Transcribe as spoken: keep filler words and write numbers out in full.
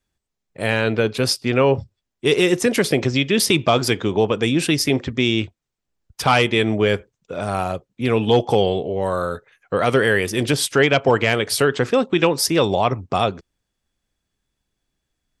And uh, just, you know, it, it's interesting because you do see bugs at Google, but they usually seem to be tied in with, uh, you know, local or or other areas. In just straight up organic search, I feel like we don't see a lot of bugs.